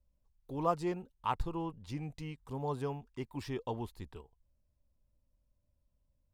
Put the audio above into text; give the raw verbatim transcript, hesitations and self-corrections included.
Collagen আঠারো জিনটি chromosome একুশে অবস্থিত।